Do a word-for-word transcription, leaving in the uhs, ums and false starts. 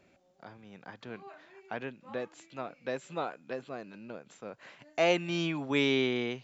I mean I don't I don't that's not that's not that's not in the notes so anyway